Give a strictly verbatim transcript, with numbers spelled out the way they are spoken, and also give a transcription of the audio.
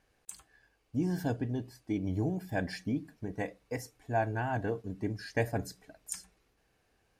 Diese verbindet den Jungfernstieg mit der Esplanade und dem Stephansplatz.